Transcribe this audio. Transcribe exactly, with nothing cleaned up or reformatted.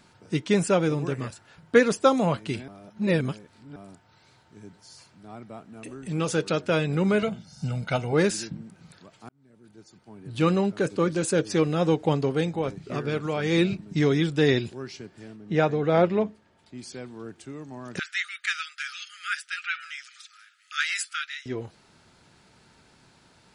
y quién sabe dónde más. Pero estamos aquí. No se trata de número, nunca lo es. Yo nunca estoy decepcionado cuando vengo a, a verlo a Él y oír de Él y adorarlo. Les digo que donde dos o más estén reunidos, ahí estaré yo.